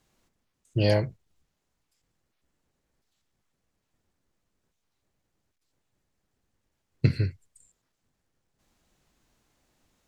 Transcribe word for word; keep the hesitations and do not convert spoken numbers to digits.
Ja, mhm.